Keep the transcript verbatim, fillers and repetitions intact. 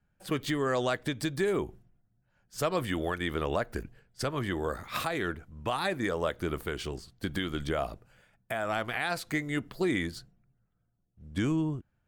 That's what you were elected to do. Some of you weren't even elected. Some of you were hired by the elected officials to do the job. And I'm asking you, please, do